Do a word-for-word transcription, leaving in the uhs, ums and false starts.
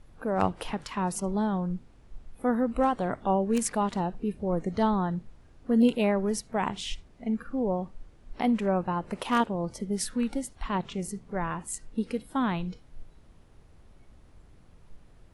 girl kept house alone, for her brother always got up before the dawn, when the air was fresh and cool, and drove out the cattle to the sweetest patches of grass he could find.